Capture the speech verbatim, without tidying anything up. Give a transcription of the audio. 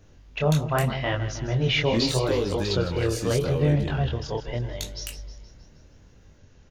John Wyndham's many short stories also appear with later variant titles or pen names.